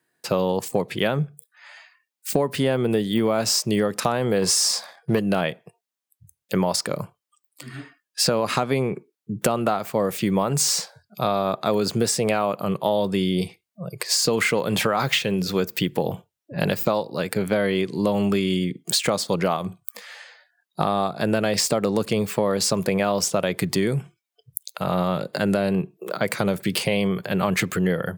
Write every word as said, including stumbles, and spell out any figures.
till four p.m. four p.m. in the U S, New York time is midnight in Moscow. Mm-hmm. So having done that for a few months, uh, I was missing out on all the like social interactions with people. And it felt like a very lonely, stressful job. Uh, and then I started looking for something else that I could do. Uh, and then I kind of became an entrepreneur.